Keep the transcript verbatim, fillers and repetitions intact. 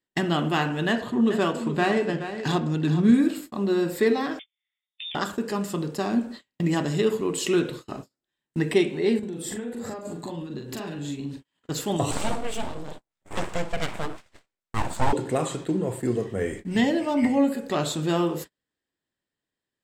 En dan waren we net Groeneveld voorbij. Dan hadden we de muur van de villa. De achterkant van de tuin. En die had een heel groot sleutelgat. En dan keken we even door het sleutelgat. Dan konden we de tuin zien. Dat vonden we heel bijzonder. Grote klasse toen of viel dat mee? Nee, dat was een behoorlijke klasse. Wel